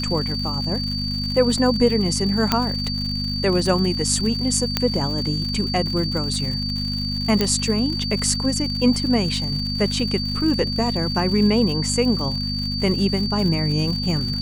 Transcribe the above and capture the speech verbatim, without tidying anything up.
toward her father. There was no bitterness in her heart. There was only the sweetness of fidelity to Edward Rozier, and a strange, exquisite intimation that she could prove it better by remaining single than even by marrying him.